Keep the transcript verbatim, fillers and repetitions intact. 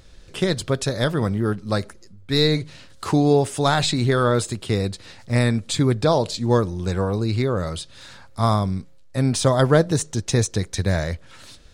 kids, but to everyone. You're like big, cool, flashy heroes to kids, and to adults, you are literally heroes. Um, and so I read this statistic today